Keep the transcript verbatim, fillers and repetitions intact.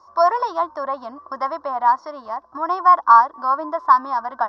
பொருளியல் துறையின் உதவி பேராசிரியர் முனைவர் ஆர் கோவிந்தசாமி அவர்கள்